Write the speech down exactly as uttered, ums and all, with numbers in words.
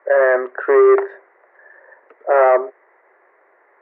and create um,